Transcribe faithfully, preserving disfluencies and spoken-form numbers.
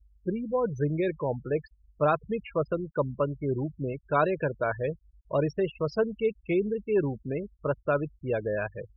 प्रीबोट-ज़िंगिर complex प्राथमिक श्वसन कंपन के रूप में कार्य करता है और इसे श्वसन के केंद्र के रूप में प्रस्तावित किया गया है।